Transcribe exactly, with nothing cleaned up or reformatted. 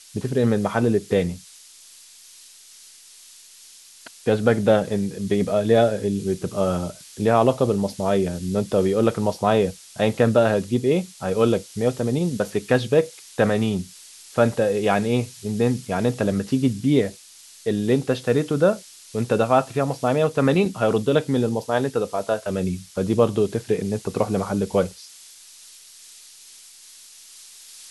بتفرق من محل للتاني. الكاش باك ده إن بيبقى ليها ال- بتبقى ليها علاقة بالمصنعية، ان انت بيقول لك المصنعية ايا كان بقى هتجيب ايه، هيقول لك مية وتمانين بس الكاش باك تمانين. فانت يعني ايه ان إن- يعني انت لما تيجي تبيع اللي انت اشتريته ده وانت دفعت فيها مصنعية مية وتمانين، هيرد لك من المصنعية اللي انت دفعتها تمانين. فدي برضو تفرق ان انت تروح لمحل كويس.